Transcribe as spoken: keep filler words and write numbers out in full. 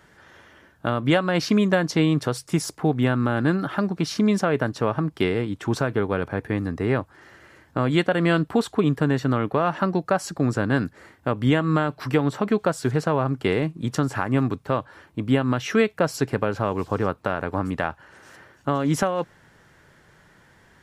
어, 미얀마의 시민단체인 저스티스 포 미얀마는 한국의 시민사회단체와 함께 이 조사 결과를 발표했는데요. 어, 이에 따르면 포스코 인터내셔널과 한국가스공사는 어, 미얀마 국영 석유가스 회사와 함께 이천사 년부터 이 미얀마 슈액가스 개발 사업을 벌여왔다라고 합니다. 어, 이 사업